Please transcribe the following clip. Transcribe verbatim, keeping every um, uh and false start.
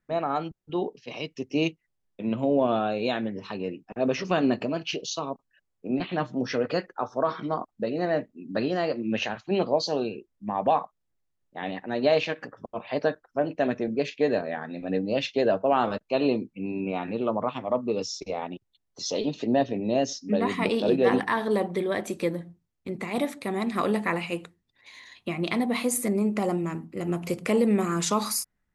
مان عنده في حته ايه، ان هو يعمل الحاجه دي. انا بشوفها ان كمان شيء صعب ان احنا في مشاركات افراحنا بقينا بقينا مش عارفين نتواصل مع بعض. يعني انا جاي اشاركك في فرحتك، فانت ما تبقاش كده، يعني ما نبقاش كده. طبعا انا بتكلم ان يعني الا من رحم ربي، بس يعني تسعين في المية في المية في الناس ده بقت حقيقي، ده بالطريقه دي. الأغلب دلوقتي كده. انت عارف كمان هقولك على حاجة. يعني انا بحس ان انت لما لما بتتكلم مع شخص